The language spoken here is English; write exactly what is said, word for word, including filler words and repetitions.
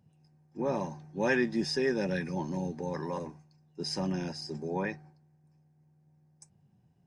"Well, why did you say that I don't know about love?" the son asked the boy.